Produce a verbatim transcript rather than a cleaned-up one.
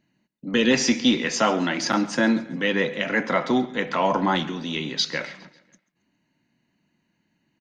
Bereziki ezaguna izan zen bere erretratu eta horma irudiei esker.